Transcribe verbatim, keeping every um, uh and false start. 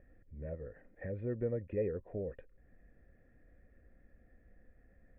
Never has there been a gayer court.